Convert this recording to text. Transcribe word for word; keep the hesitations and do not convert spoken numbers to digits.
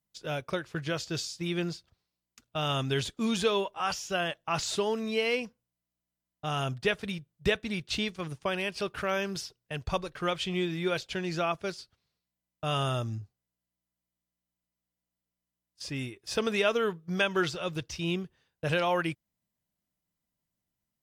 uh, clerk for Justice Stevens. Um, there's Uzo Asa- Asonye, um, deputy deputy chief of the Financial Crimes and Public Corruption Unit of the U S Attorney's Office. Um, let's see, some of the other members of the team that had already